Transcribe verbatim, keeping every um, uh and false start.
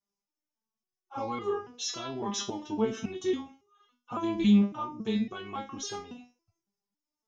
However, Skyworks walked away from the deal, having been outbid by Microsemi.